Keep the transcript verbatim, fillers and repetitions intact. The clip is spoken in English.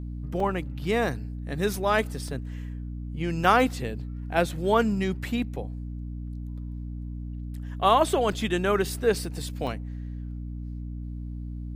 born again in His likeness and united as one new people. I also want you to notice this at this point.